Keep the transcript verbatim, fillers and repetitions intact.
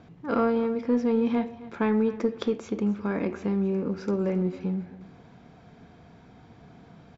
Oh yeah, because when you have primary two kids sitting for exam, you also learn with him.